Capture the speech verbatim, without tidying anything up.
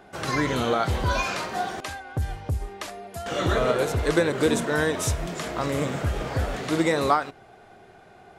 Reading a lot. Uh, it's, it's been a good experience. I mean, we've been getting a lot.